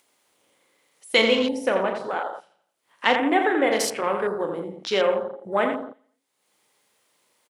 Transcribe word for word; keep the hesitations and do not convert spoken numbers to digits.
Sending you so much love. I've never met a stronger woman, Jill. One